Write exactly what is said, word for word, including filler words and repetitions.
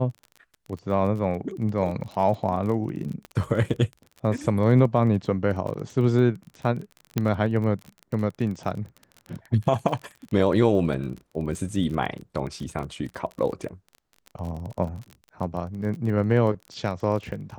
我知道那种那种豪华露营，对，他什么东西都帮你准备好了，是不是？餐你们还有没有有没有订餐？没有，因为我们我们是自己买东西上去烤肉这样。哦哦，好吧，你你们没有享受到全套。